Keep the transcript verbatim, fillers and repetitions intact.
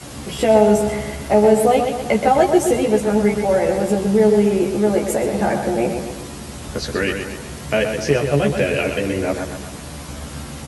shows. It was like, it felt like the city was hungry for it. It was a really, really exciting time for me. That's great. I see. I, I like that. I mean,